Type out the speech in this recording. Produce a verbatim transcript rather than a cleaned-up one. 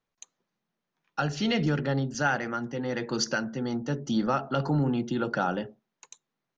Al fine di organizzare e mantenere costantemente attiva la community locale.